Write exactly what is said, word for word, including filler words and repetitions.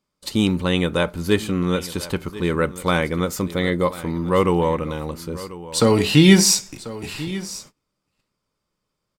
team playing at that position, and that's just typically a red flag, and that's something I got from Roto World analysis. So he's so he's